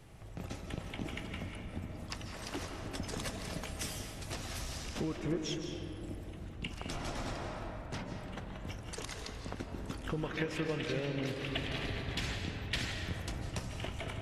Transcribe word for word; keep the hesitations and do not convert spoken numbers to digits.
Gut, Twitch. Komm, mach Kessel und ähm